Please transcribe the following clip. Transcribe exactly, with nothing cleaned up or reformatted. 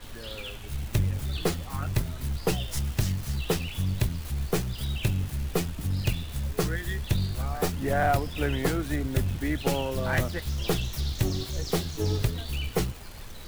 Yeah, we play music, meet people. Uh,